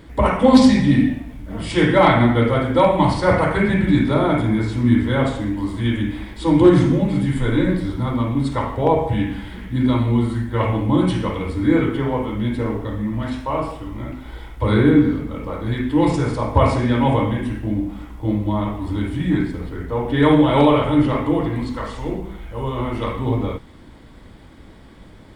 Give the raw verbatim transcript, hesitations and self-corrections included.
Para conseguir chegar, na verdade, dar uma certa credibilidade nesse universo, inclusive, são dois mundos diferentes, né, na música pop e na música romântica brasileira, que obviamente era o caminho mais fácil, né, para ele, na verdade. Ele trouxe essa parceria novamente com, com Marcos Levi, etcétera, que é o maior arranjador de música soul, é o arranjador da